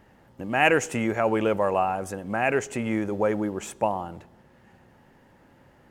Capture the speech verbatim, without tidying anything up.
It matters to you how we live our lives, and it matters to you the way we respond.